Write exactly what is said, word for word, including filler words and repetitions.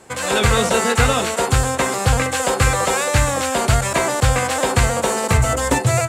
هلا بالأستاذ هيدا.